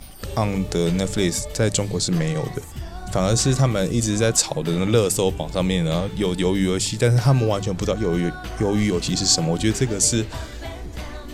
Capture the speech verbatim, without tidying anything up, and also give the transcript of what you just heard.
on 的 Netflix 在中国是没有的，反而是他们一直在炒的那热搜榜上面呢有鱿鱼游戏，但是他们完全不知道鱿鱼鱿鱼游戏是什么。我觉得这个是